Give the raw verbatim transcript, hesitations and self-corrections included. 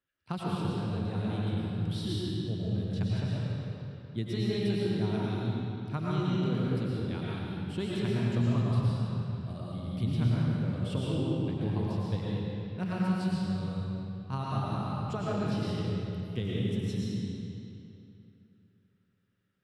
它所承担的压力不是我们能想象的。也正因为这种压力，他面对这种压力，所以才能转换成呃比平常人的收入来多好几倍。那他自己呢，他把赚到的钱给自己。